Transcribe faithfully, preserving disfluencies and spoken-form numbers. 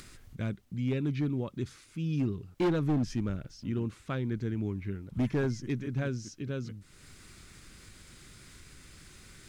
that the energy and what they feel in a Vincy Mass, you don't find it anymore in Trinidad, because it, it has it has